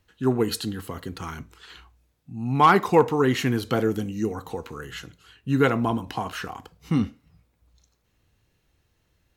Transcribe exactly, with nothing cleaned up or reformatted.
you're wasting your fucking time. My corporation is better than your corporation. You got a mom and pop shop. Hmm.